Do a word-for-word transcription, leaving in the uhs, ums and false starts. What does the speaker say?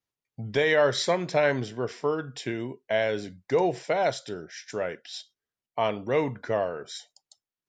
They are sometimes referred to as "Go Faster" stripes on road cars.